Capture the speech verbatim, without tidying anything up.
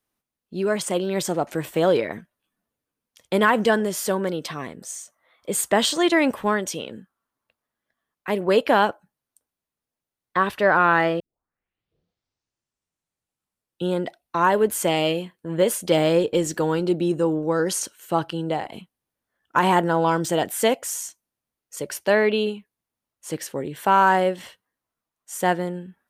you are setting yourself up for failure. And I've done this so many times, especially during quarantine. I'd wake up after I, and I would say, this day is going to be the worst fucking day. I had an alarm set at six, six thirty, six forty-five, seven,